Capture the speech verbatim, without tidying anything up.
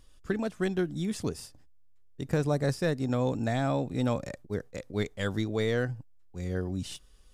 pretty much rendered useless. Because like I said, you know, now, you know, we're, we're everywhere where we sh